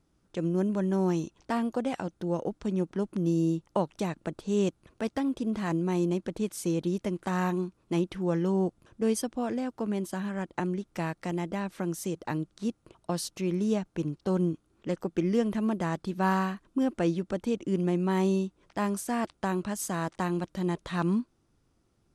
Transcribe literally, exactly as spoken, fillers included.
จำนวนบ่น้อยต่างก็ได้เอาตัวอพยพหลบหนีออกจากประเทศไปตั้งถิ่นฐานใหม่ในประเทศเสรีต่างๆในทั่วโลกโดยเฉพาะแล้วก็แม่นสหรัฐอเมริกาแคนาดาฝรั่งเศสอังกฤษออสเตรเลียเป็นต้นและก็เป็นเรื่องธรรมดาที่ว่าเมื่อไปอยู่ประเทศอื่นใหม่ๆต่างชาติต่างภาษาต่างวัฒนธรรม